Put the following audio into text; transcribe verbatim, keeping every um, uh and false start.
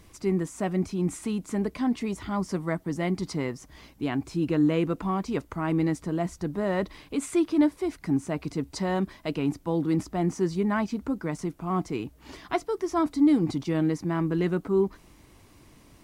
in the seventeen seats in the country's House of Representatives. The Antigua Labour Party of Prime Minister Lester Bird is seeking a fifth consecutive term against Baldwin Spencer's United Progressive Party. I spoke this afternoon to journalist Mamba Liverpool